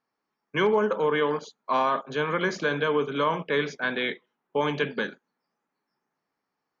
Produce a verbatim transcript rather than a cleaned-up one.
New World orioles are generally slender with long tails and a pointed bill.